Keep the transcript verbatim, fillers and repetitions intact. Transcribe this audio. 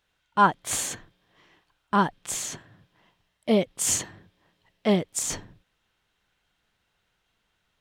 uts, uts, its, its.